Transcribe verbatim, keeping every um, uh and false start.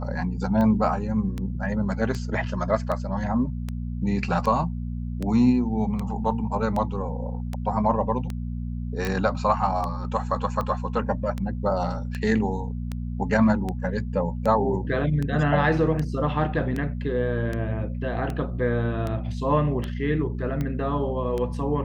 يعني زمان بقى ايام ايام المدارس، رحله المدرسه بتاع ثانويه عامه دي طلعتها، و- ومن برضه من قضايا المواد رحتها مره برضه. إيه لا بصراحه تحفه تحفه تحفه، وتركب بقى هناك بقى خيل و- وجمل وكاريتا وبتاع و- وكلام من ده. انا أنا عايز اروح الصراحه اركب هناك، آه، بتاع اركب آه، حصان والخيل والكلام من ده و- واتصور